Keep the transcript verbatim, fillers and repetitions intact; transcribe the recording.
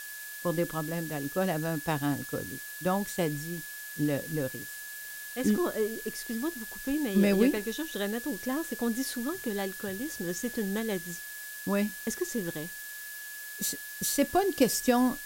pour des problèmes d'alcool avait un parent alcoolique. Donc, ça dit le, le risque. Est-ce qu'on, euh, excuse-moi de vous couper, mais, mais il y a, oui. il y a quelque chose que je voudrais mettre au clair, c'est qu'on dit souvent que l'alcoolisme, c'est une maladie. Oui. Est-ce que c'est vrai? C'est pas une question